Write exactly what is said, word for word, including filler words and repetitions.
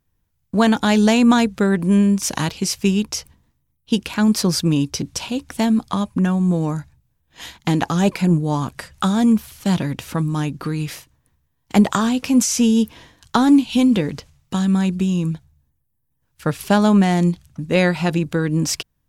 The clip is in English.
When I lay my burdens at his feet, he counsels me to take them up no more, and I can walk unfettered from my grief, and I can see unhindered by my beam. For fellow men bear heavy burdens